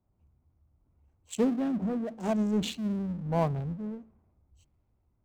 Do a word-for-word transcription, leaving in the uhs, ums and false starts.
سوگندهای ارزشی مانند